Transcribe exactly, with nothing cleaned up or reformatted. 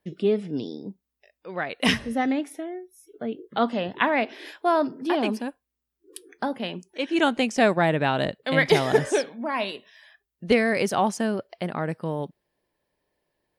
give me. Right. Does that make sense? Like, okay. All right. Well, you I know, think so. Okay. If you don't think so, write about it and right. tell us. Right. There is also an article